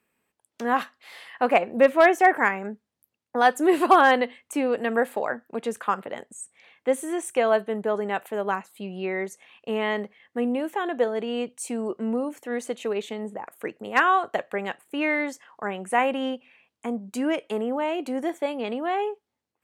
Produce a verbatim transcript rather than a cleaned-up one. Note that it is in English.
Ugh. Okay, before I start crying, let's move on to number four, which is confidence. This is a skill I've been building up for the last few years, and my newfound ability to move through situations that freak me out, that bring up fears or anxiety, and do it anyway, do the thing anyway,